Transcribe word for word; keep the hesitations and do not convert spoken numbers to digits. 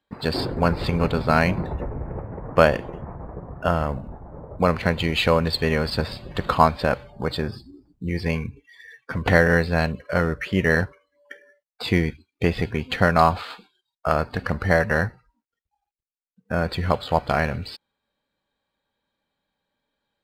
just one single design, but um, what I'm trying to show in this video is just the concept, which is using comparators and a repeater to basically turn off uh, the comparator uh, to help swap the items.